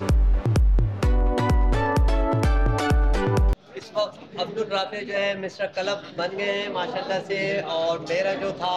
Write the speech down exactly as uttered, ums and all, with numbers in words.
इस वक्त अब्दुल राफे जो है मिस्टर क्लब बन गए हैं माशाल्लाह से, और मेरा जो था